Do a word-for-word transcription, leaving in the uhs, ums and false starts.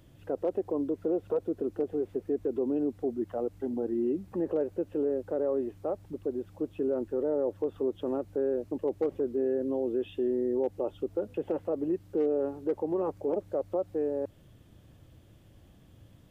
ca toate conductele, toate utilitățile să fie pe domeniul public al primăriei. Neclaritățile care au existat după discuțiile anterioare au fost soluționate în proporție de nouăzeci și opt la sută și s-a stabilit de comun acord ca toate